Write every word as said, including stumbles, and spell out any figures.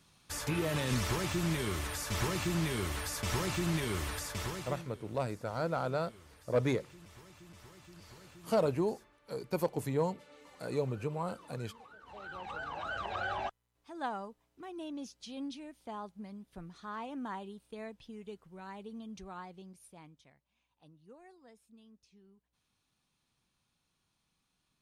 C N N breaking news, breaking news, breaking news. رحمة الله تعالى على ربيع. خرجوا اتفقوا في يوم يوم الجمعة أن يشت... Hello, my name is Ginger Feldman from High and Mighty Therapeutic Riding and Driving Center, and you're listening to